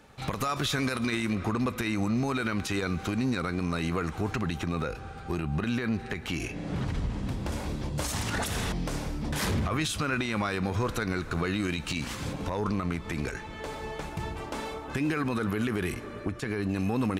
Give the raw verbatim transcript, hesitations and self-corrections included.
പ്രതാപ് ശങ്കറിനെയും കുടുംബത്തെയും ഉന്മൂലനം ചെയ്യാൻ തുനിഞ്ഞിറങ്ങുന്ന ഇവൾ കൂട്ടുപിടിക്കുന്നത് ഒരു ബ്രില്യൻ ടെക്കിയെ. അവിസ്മരണീയമായ മുഹൂർത്തങ്ങൾക്ക് വഴിയൊരുക്കി പൗർണമി തിങ്കൾ. തിങ്കൾ മുതൽ വെള്ളി വരെ ഉച്ച കഴിഞ്ഞ് മൂന്ന് മണി